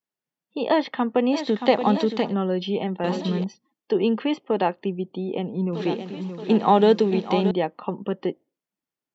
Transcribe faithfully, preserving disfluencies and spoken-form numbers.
He urged companies urged to companies tap onto to technology advancements to increase productivity and innovate in order to retain their competi-